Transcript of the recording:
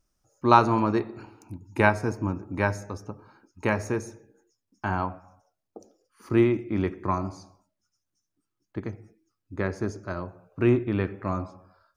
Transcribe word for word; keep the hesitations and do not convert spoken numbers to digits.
प्लाझ्मामध्ये गॅसेसमध्ये gas असतं, gases have free electrons. ठीक आहे, गॅसेस हॅव फ्री इलेक्ट्रॉन्स